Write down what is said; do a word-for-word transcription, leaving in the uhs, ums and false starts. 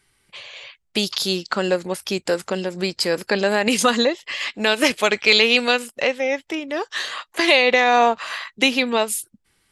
picky con los mosquitos, con los bichos, con los animales. No sé por qué elegimos ese destino, pero dijimos,